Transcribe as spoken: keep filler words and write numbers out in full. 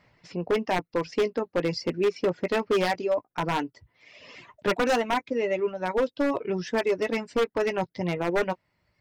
cincuenta por ciento por el servicio ferroviario Avant. Recuerda además que desde el uno de agosto los usuarios de Renfe pueden obtener los bonos